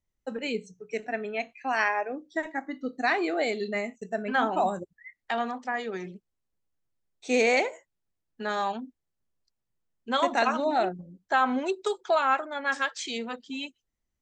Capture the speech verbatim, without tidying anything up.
sobre isso, porque pra mim é claro que a Capitu traiu ele, né? Você também Não, concorda? ela não traiu ele. Que? Não. Não, Você tá tá, zoando? tá muito claro na narrativa que